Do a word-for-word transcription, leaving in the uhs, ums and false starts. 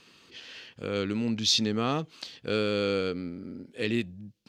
euh, le monde du cinéma. Euh, elle est